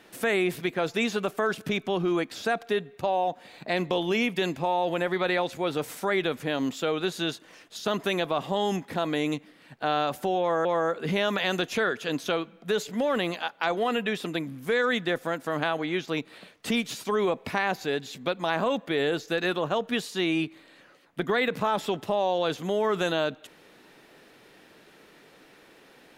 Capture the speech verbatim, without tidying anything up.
faith, because these are the first people who accepted Paul and believed in Paul when everybody else was afraid of him. So this is something of a homecoming uh, for, for him and the church. And so this morning, I, I want to do something very different from how we usually teach through a passage, but my hope is that it'll help you see the great apostle Paul as more than a